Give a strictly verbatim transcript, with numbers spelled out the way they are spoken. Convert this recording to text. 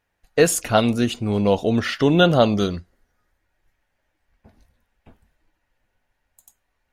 Es kann sich nur noch um Stunden handeln.